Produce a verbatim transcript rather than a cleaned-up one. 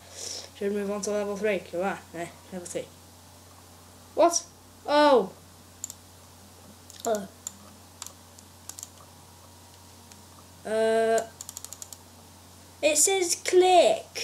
Should move on to level three. Come on. Eh, level three. What? Oh! Oh. Uh. It says click.